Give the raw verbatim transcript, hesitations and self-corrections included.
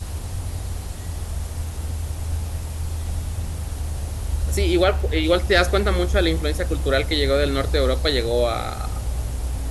Sí, igual, igual te das cuenta mucho de la influencia cultural que llegó del norte de Europa, llegó a,